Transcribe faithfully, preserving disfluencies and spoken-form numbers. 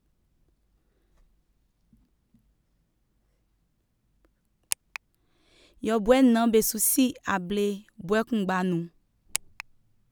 Yo bwɛ̂m nɔ́ besusi able bwɛ́kum ɓánu.